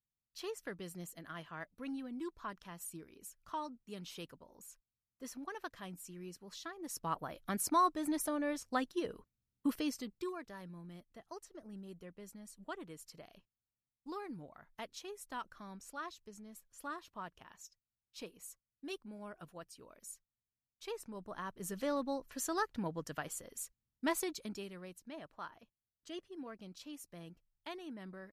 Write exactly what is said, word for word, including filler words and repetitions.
Chase for Business and iHeart bring you a new podcast series called The Unshakables. This one-of-a-kind series will shine the spotlight on small business owners like you who faced a do-or-die moment that ultimately made their business what it is today. Learn more at chase.com slash business slash podcast. Chase, make more of what's yours. Chase mobile app is available for select mobile devices. Message and data rates may apply. J P Morgan Chase Bank, N A member,